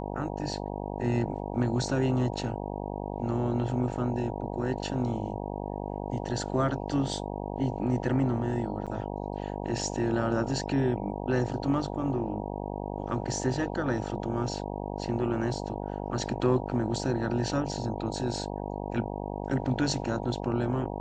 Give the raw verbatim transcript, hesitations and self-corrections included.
antes, eh, me gusta bien hecha. No, no soy muy fan de poco hecha ni, ni tres cuartos y, ni término medio, ¿verdad? Este, la verdad es que la disfruto más cuando, aunque esté seca, la disfruto más, siéndolo honesto. Más que todo que me gusta agregarle salsas, entonces el, el punto de sequedad no es problema